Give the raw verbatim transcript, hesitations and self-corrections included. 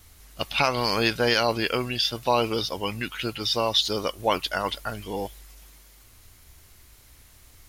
Apparently they are the only survivors of a nuclear disaster that wiped out Angor.